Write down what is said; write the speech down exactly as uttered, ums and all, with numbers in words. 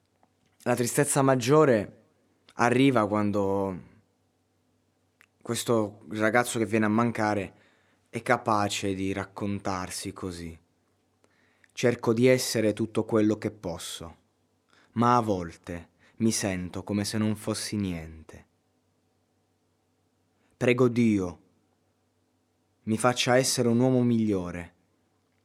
la tristezza maggiore arriva quando questo ragazzo che viene a mancare è capace di raccontarsi così. Cerco di essere tutto quello che posso, ma a volte mi sento come se non fossi niente. Prego Dio mi faccia essere un uomo migliore,